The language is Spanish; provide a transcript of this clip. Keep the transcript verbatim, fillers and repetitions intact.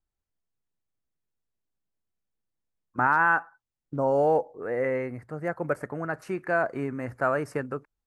Ma, no, eh, en estos días conversé con una chica y me estaba diciendo